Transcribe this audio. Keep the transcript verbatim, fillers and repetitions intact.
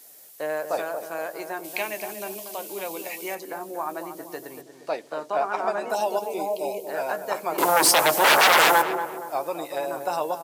فإذا كانت عندنا النقطة الأولى والاحتياج الأهم هو عملية التدريب. طيب طبعا أحمد انتهى وقتي. أدى أحمد أعذرني انتهى وقت